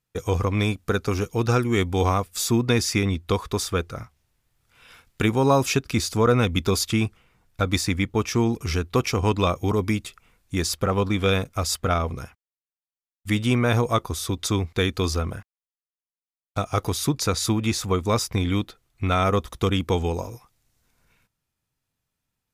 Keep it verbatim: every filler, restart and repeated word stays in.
Je ohromný, pretože odhaľuje Boha v súdnej sieni tohto sveta. Privolal všetky stvorené bytosti, aby si vypočul, že to, čo hodlá urobiť, je spravodlivé a správne. Vidíme ho ako sudcu tejto zeme. A ako sudca súdi svoj vlastný ľud, národ, ktorý povolal.